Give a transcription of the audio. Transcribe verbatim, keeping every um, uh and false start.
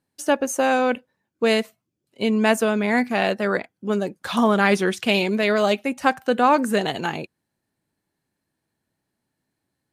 episode with in Mesoamerica, there were when the colonizers came, they were like, they tucked the dogs in at night.